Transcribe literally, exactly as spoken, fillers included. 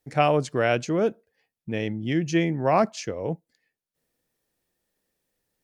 college graduate named Eugene Rockcho